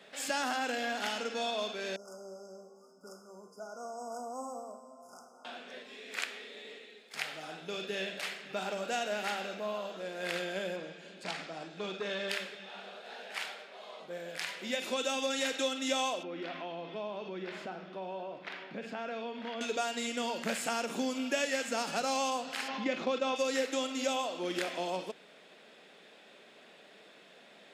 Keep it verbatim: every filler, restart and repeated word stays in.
سحر ارباب تولد برادر ارباب تولد یه خدا و یه دنیا و یه آقا و یه سرقا پسر ام البنین و پسر خونده زهرا یه خدا و یه دنیا و یه آقا